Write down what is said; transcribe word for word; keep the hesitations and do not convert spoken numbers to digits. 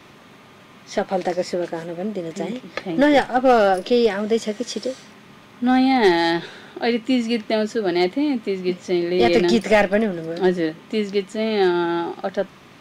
सफलताको शुभकामना पनि दिन चाहे। नयाँ अब केही आउँदैछ कि छिटो? नयाँ अहिले तीज गीत ल्याउँछु भनेको थिएँ। तीज गीत चाहिँ लिएन। या त गीतकार पनि हुनुभयो। हजुर, तीज गीत चाहिँ अठहत्तर